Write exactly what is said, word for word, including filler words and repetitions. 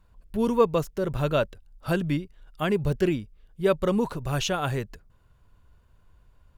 पूर्व बस्तर भागात हल्बी आणि भतरी या प्रमुख भाषा आहेत.